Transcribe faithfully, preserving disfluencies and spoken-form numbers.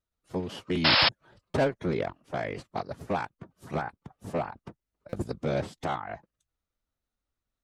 full speed, totally unfazed by the flap, flap, flap of the burst tire.